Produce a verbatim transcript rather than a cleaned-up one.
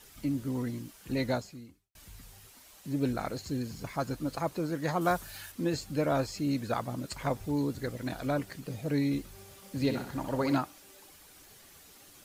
Enduring Legacy ዝብል አርእስቲ ዝሓዘት መጽሓፍ ተዘርጊሓላ ምስ ደራሲ ብዛዕባ መጽሓፉ ዝገበርና ዕላል ክንድሕሪ ዜና ክነቅርቦ ኢና